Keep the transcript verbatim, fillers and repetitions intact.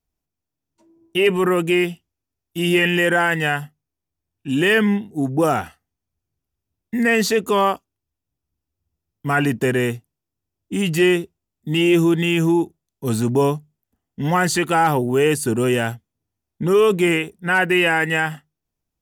ịbụrụ gị ihe nlereanya. Lee m ugbu a. Nne Nshịkọ malitere ije n'ihu n'ihu ozugbo nwa Nshịkọ ahụ wee soro ya. N'oge na-adịghị anya,